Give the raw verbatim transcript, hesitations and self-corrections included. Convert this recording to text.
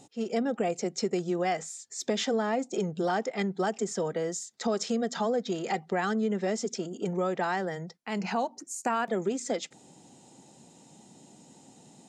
He immigrated to the U S, specialized in blood and blood disorders, taught hematology at Brown University in Rhode Island, and helped start a research